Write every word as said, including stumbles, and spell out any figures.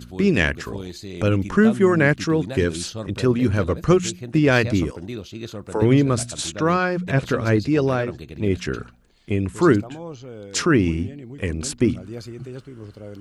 Be natural, but improve your natural gifts until you have approached the ideal. For we must strive after idealized nature in fruit, tree, and speech.